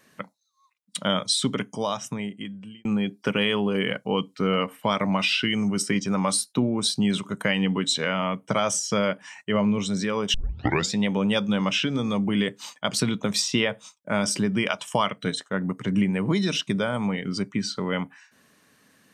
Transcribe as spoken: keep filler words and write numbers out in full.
супер классные и длинные трейлы от э, фар машин. Вы стоите на мосту, снизу какая-нибудь э, трасса, и вам нужно сделать, чтобы не было ни одной машины, но были абсолютно все э, следы от фар, то есть как бы при длинной выдержке, да, мы записываем